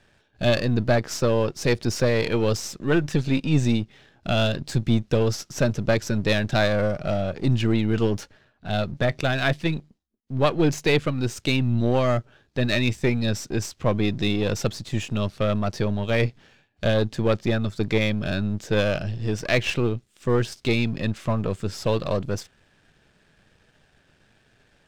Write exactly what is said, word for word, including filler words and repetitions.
uh, in the back. So safe to say it was relatively easy uh, to beat those center backs and their entire uh, injury-riddled uh, backline. I think what will stay from this game more than anything is is probably the uh, substitution of uh, Matteo Morey uh, towards the end of the game, and uh, his actual first game in front of a sold-out West.